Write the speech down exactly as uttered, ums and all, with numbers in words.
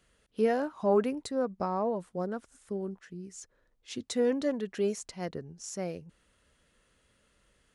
Here, holding to a bough of one of the thorn trees, she turned and addressed Haddon, saying,